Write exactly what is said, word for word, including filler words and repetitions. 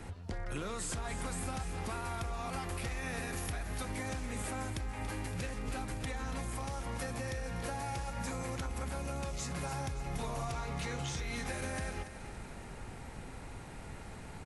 Lo sai questa parola che effetto che mi fa, detta pianoforte, detta ad un'altra velocità, può anche uccidere.